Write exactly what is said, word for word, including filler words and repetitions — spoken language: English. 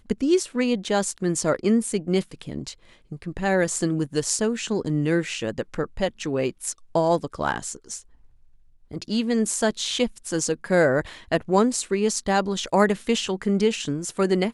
But these readjustments are insignificant in comparison with the social inertia that perpetuates all the classes. And even such shifts as occur at once reestablish artificial conditions for the next